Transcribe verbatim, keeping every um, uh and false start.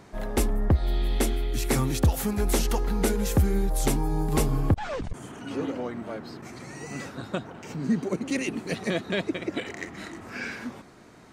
Ich kann nicht aufhören, zu stoppen, denn ich will zu weit. Kniebeugen-Vibes. Kniebeugerin.